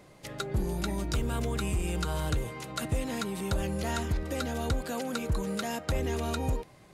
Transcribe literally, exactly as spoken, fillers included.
Umutima muri malo kapena ni viwanda pena wauka unikonda pena wauka